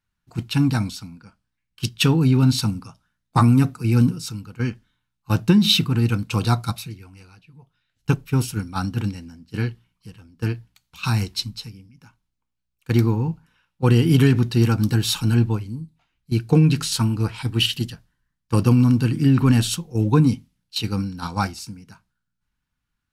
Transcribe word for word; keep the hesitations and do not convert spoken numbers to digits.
구청장 선거, 기초의원 선거, 광역의원 선거를 어떤 식으로 이런 조작값을 이용해 가지고 득표수를 만들어냈는지를 여러분들 파헤친 책입니다. 그리고 올해 일월부터 여러분들 선을 보인 이 공직선거 해부 시리즈 도덕론들 일 권에서 오 권이 지금 나와 있습니다.